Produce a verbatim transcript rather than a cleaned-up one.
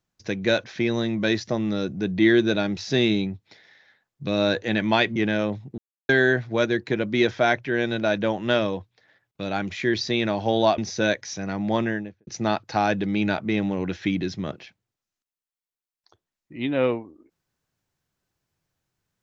a gut feeling based on the, the deer that I'm seeing, but, and it might, you know, weather, weather could be a factor in it. I don't know, but I'm sure seeing a whole lot of insects, and I'm wondering if it's not tied to me not being able to feed as much. You know,